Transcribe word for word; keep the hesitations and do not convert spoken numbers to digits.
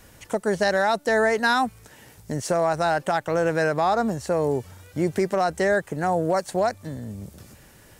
cookers that are out there right now. And so I thought I'd talk a little bit about them, and so you people out there can know what's what and